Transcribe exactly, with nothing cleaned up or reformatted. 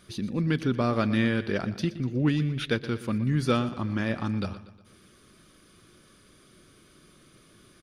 in unmittelbarer Nähe der antiken Ruinenstätte von Nysa am Mäander.